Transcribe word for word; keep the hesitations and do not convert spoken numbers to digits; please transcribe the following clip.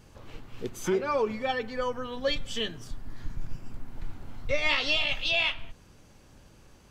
It's I know, you gotta get over the Leipzins. Yeah, yeah, yeah.